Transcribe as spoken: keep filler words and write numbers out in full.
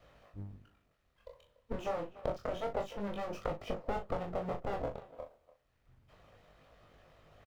Джой, подскажи, почему девушка психует по любому поводу?